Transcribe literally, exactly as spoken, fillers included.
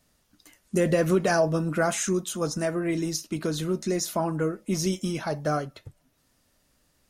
Their debut album, "Grassroots", was never released because Ruthless founder Eazy-E had died.